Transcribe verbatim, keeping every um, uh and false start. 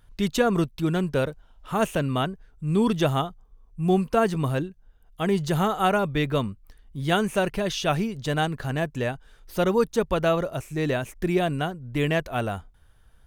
तिच्या मृत्यूनंतर हा सन्मान नूरजहाँ, मुमताज महल आणि जहाँआरा बेगम यांसारख्या शाही जनानखान्यातल्या सर्वोच्च पदावर असलेल्या स्त्रियांना देण्यात आला.